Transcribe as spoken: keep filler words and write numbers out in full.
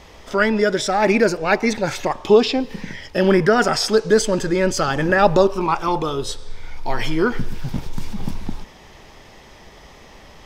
frame the other side. He doesn't like these. He's gonna start pushing. And when he does, I slip this one to the inside. And now both of my elbows are here.